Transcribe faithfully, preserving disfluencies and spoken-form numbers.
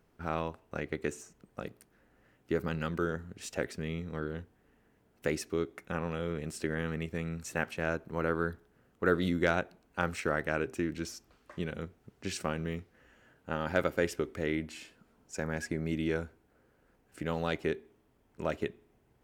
how, like, I guess, like, do you have my number? Just text me, or Facebook, I don't know, Instagram, anything, Snapchat, whatever, whatever you got. I'm sure I got it too. Just, you know, just find me. Uh, I have a Facebook page, Sam Askew Media. If you don't like it, like it